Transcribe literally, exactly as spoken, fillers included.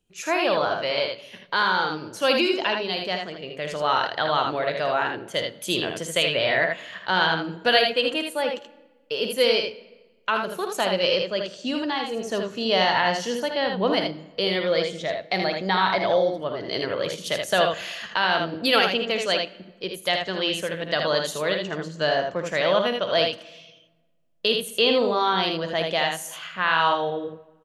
trail of it. Um, so I do, I mean, I definitely think there's a lot, a lot more to go on to, to you know, to say there. Um, but I think it's like, it's a, on the flip side of it, it's like humanizing Sophia as just like a woman in a relationship and like not an old woman in a relationship. So, um, you know, I think there's like, it's definitely sort of a double-edged sword in terms of the portrayal of it, but like, it's in line with, I guess, how